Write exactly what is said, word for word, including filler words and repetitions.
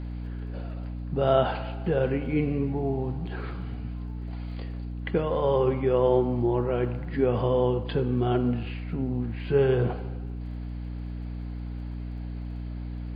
بحث در این بود که آیا مرجحات منصوصه